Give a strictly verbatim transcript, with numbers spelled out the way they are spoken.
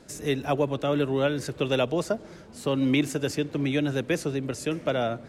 El agua potable rural en el sector de La Poza son mil setecientos millones de pesos de inversión para